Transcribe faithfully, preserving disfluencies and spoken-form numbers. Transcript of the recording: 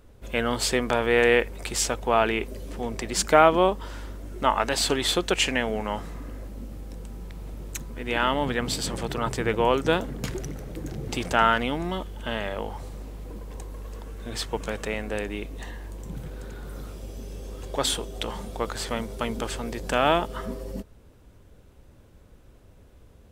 e non sembra avere chissà quali punti di scavo. No, adesso lì sotto ce n'è uno. Vediamo, vediamo se siamo fortunati dei gold. Titanium. Eh, oh. Che si può pretendere di... Qua sotto, qua che si va un po' in profondità.